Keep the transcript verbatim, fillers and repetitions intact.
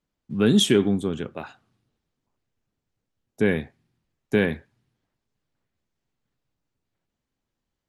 文学工作者吧？对对，